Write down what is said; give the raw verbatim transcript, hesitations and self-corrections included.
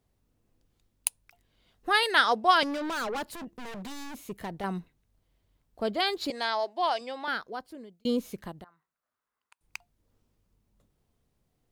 Hwan na ɔbɔɔ nnwom a wɔato no din Sikadam? Kwadwo na ɔbɔɔ nnwom a wɔato no din Sikadam.